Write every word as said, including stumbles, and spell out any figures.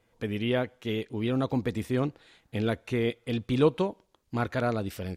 pediría que hubiera una competición en la que el piloto marcara la diferencia.